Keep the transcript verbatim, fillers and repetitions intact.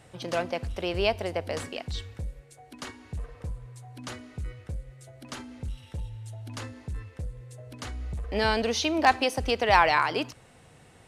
qëndron tek tridhjetë deri te tridhjetë e pesë vjeç. Në ndryshim nga pjesa tjetër e arealit,